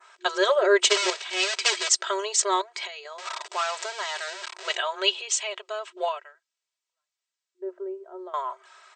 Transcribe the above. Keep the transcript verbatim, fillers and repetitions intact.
A little urchin would hang to his pony's long tail, while the latter, with only his head above water, lively along.